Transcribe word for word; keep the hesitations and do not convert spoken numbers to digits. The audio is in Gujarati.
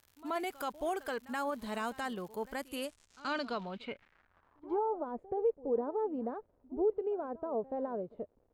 મને કપોળ કલ્પનાઓ ધરાવતા લોકો પ્રત્યે અણગમો છે, જેઓ વાસ્તવિક પુરાવા વિના ભૂતની વાર્તાઓ ફેલાવે છે.